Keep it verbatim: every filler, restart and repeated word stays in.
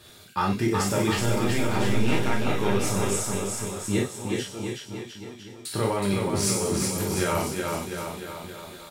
anti-establishment režim, ale nie taký, ako es en es. Je strovaný z